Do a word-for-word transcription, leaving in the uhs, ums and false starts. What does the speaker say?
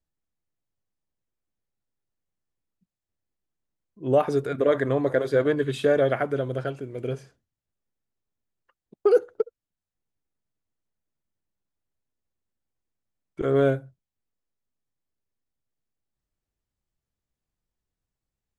لحظة إدراك إن هم كانوا سايبيني في الشارع لحد لما دخلت المدرسة. تمام.